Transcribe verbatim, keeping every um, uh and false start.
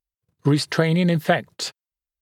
Restraining effect.